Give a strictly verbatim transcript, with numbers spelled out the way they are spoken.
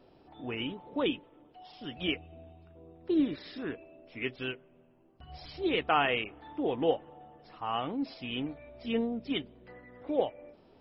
为会事业，地势觉之，懈怠堕落，常行精进，或